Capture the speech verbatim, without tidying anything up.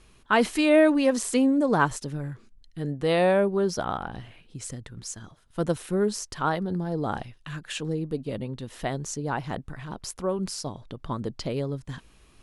I fear we have seen the last of her. And there was I, he said to himself, for the first time in my life, actually beginning to fancy I had perhaps thrown salt upon the tail of that